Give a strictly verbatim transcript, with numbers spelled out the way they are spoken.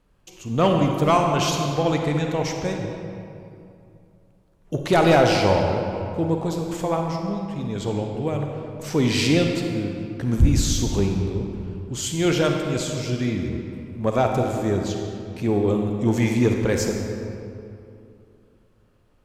não literal, mas simbolicamente ao espelho. O que, aliás, joga com uma coisa que falámos muito, Inês, ao longo do ano, que foi gente que me disse sorrindo, o senhor já me tinha sugerido uma data de vezes que eu, eu vivia depressa